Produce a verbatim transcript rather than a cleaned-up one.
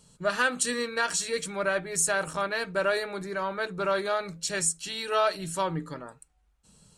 و همچنین نقش یک مربی سرخانه برای مدیر عامل برایان چسکی را ایفا میکنم.